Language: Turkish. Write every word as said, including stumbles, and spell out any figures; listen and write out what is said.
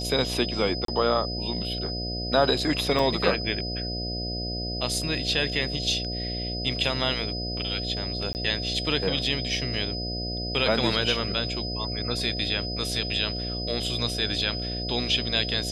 altı sene sekiz ayda bayağı uzun bir süre. Neredeyse üç sene oldu galiba. Garip. Aslında içerken hiç imkan vermiyorduk bırakacağımıza. Yani hiç bırakabileceğimi evet. düşünmüyordum. Bırakamam, edemem. Ben çok bağımlıyım. Nasıl edeceğim? Nasıl yapacağım? Onsuz nasıl edeceğim? Dolmuşa binerken